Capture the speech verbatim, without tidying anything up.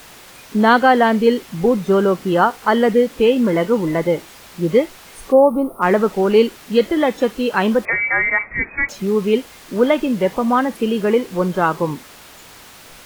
நாகாலாந்தில் பூட் ஜோலோகியா அல்லது தேய் மிளகு உள்ளது. இது ஸ்கோவில் அளவுகோலில் எட்டு லட்சத்தி ஐம்பத்தி யூவில் உலகின் வெப்பமான சிலிகளில் ஒன்றாகும்.